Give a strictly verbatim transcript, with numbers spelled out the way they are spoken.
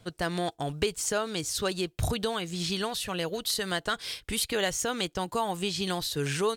notamment en baie de Somme, et soyez prudents et vigilants sur les routes ce matin puisque la Somme est encore en vigilance jaune.